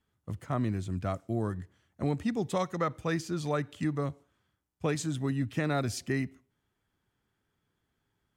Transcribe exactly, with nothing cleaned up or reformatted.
of communism dot org. And when people talk about places like Cuba, places where you cannot escape,